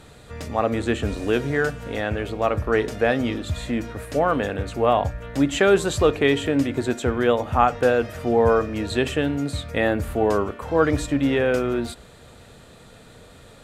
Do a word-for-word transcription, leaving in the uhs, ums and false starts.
A lot of musicians live here, and there's a lot of great venues to perform in as well. We chose this location because it's a real hotbed for musicians and for recording studios.